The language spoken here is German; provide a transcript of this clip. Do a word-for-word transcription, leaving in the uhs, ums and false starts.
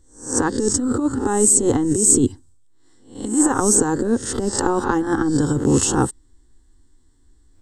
sagte Tim Cook bei C N B C. In dieser Aussage steckt auch eine andere Botschaft.